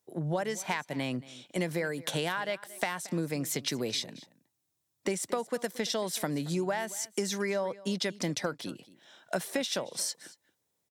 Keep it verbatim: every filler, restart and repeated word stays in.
what is happening in a very chaotic, fast-moving situation. They spoke with officials from the U S, Israel, Egypt, and Turkey, officials